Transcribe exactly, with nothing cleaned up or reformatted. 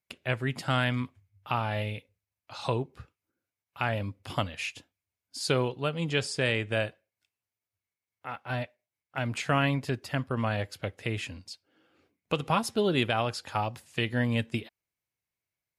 every time I hope, I am punished. So let me just say that I, I I'm trying to temper my expectations. But the possibility of Alex Cobb figuring it the